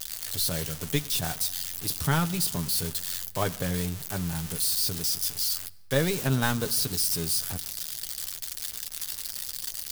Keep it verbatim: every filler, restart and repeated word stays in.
episode of The Big Chat is proudly sponsored by Berry and Lambert's Solicitors. Berry and Lambert's Solicitors have